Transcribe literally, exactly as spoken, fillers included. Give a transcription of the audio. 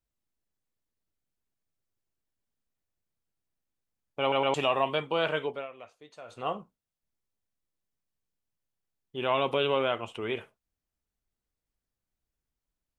Pero bueno, si lo rompen puedes recuperar las fichas, ¿no? Y luego lo puedes volver a construir.